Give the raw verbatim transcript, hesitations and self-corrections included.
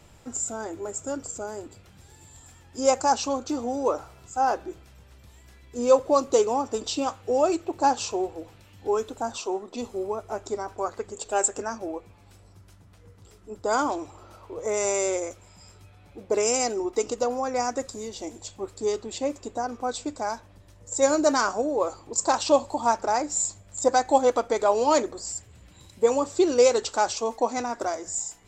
Tanto sangue, mas tanto sangue. E é cachorro de rua, sabe? E eu contei ontem, tinha oito cachorros. Oito cachorros de rua aqui na porta aqui de casa, aqui na rua. Então, é, o Breno tem que dar uma olhada aqui, gente. Porque do jeito que tá, não pode ficar. Você anda na rua, os cachorros correm atrás. Você vai correr para pegar um ônibus, vem uma fileira de cachorro correndo atrás.